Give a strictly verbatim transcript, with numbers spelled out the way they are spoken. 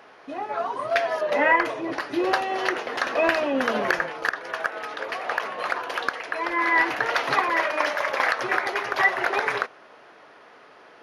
That's your big A. Yeah, so sorry.